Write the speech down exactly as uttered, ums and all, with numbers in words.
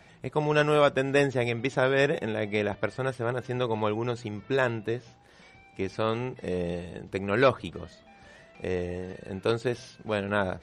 Es como una nueva tendencia que empieza a haber en la que las personas se van haciendo como algunos implantes que son eh, tecnológicos. Eh, entonces, bueno, nada,